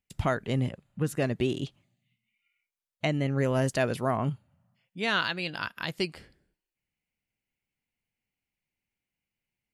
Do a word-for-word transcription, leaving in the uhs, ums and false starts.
part in it was going to be, and then realized I was wrong. Yeah, I mean, I, I think